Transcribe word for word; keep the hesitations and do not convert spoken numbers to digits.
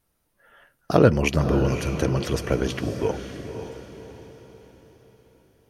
Ale można było na ten temat rozprawiać długo.